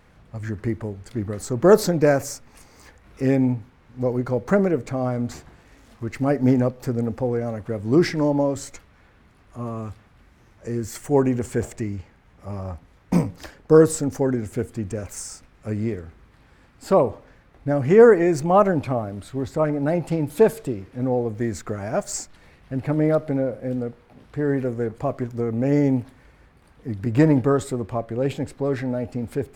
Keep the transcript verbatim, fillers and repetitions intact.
of your people to be birthed. So births and deaths in what we call primitive times, which might mean up to the Napoleonic Revolution almost, uh, is forty to fifty uh, births and forty to fifty deaths a year. So now here is modern times. We're starting at nineteen fifty in all of these graphs, and coming up in, a, in the period of the, popu- the main beginning burst of the population explosion in nineteen fifty